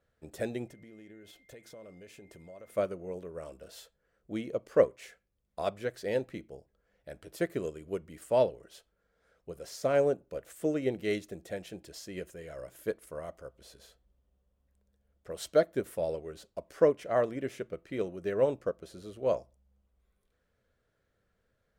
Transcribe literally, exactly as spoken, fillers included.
intending to be leaders, takes on a mission to modify the world around us, we approach objects and people, and particularly would-be followers, with a silent but fully engaged intention to see if they are a fit for our purposes. Prospective followers approach our leadership appeal with their own purposes as well.